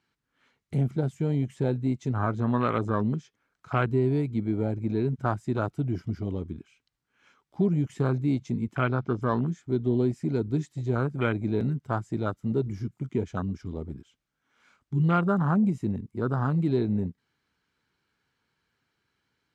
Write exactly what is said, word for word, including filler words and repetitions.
Enflasyon yükseldiği için harcamalar azalmış, K D V gibi vergilerin tahsilatı düşmüş olabilir. Kur yükseldiği için ithalat azalmış ve dolayısıyla dış ticaret vergilerinin tahsilatında düşüklük yaşanmış olabilir. Bunlardan hangisinin ya da hangilerinin